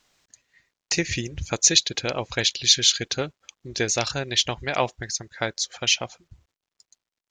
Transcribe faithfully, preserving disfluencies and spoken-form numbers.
Tiffin verzichtete auf rechtliche Schritte, um der Sache nicht noch mehr Aufmerksamkeit zu verschaffen.